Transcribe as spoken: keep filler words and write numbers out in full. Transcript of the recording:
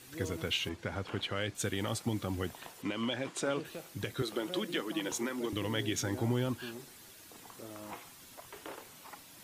következetesség. Tehát, hogyha egyszer én azt mondtam, hogy nem mehetsz el, de közben tudja, hogy én ezt nem gondolom egészen komolyan,